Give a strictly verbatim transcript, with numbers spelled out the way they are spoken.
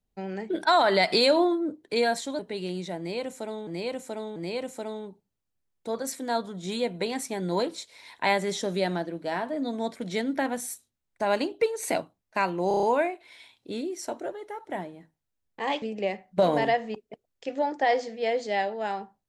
né? Olha, eu, eu a chuva que eu peguei em janeiro foram, janeiro, foram, janeiro, foram todas final do dia, bem assim à noite. Aí às vezes chovia à madrugada, e no, no outro dia não tava, tava limpinho o céu. Calor e só aproveitar a praia. Ai, filha, que Bom, maravilha. Que vontade de viajar, uau.